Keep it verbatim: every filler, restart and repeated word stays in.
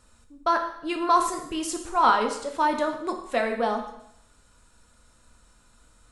But you mustn't be surprised if I don't look very well.